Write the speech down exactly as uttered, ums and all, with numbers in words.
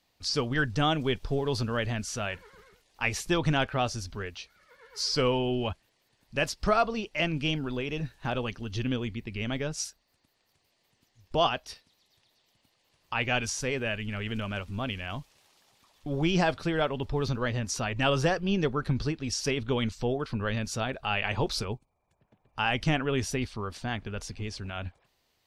So we're done with portals on the right-hand side. I still cannot cross this bridge. So that's probably endgame related, how to like legitimately beat the game, I guess. But I gotta say that, you know, even though I'm out of money now, we have cleared out all the portals on the right-hand side. Now, does that mean that we're completely safe going forward from the right-hand side? I, I hope so. I can't really say for a fact that that's the case or not.